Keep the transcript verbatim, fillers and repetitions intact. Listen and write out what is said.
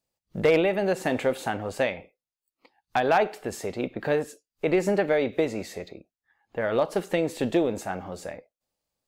They live in the center of San Jose. I liked the city because it isn't a very busy city. There are lots of things to do in San Jose.